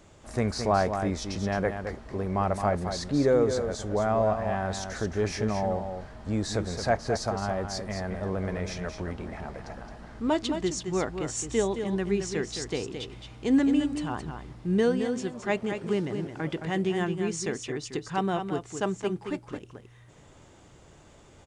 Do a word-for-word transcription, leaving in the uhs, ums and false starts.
things like these genetically modified mosquitoes, as well as traditional use of insecticides and elimination of breeding habitat. Much of this work is still in the research stage. In the meantime, millions of pregnant women are depending on researchers to come up with something quickly.